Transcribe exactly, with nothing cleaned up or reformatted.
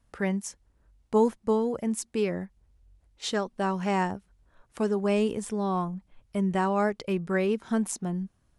Prince, both bow and spear shalt thou have, for the way is long, and thou art a brave huntsman.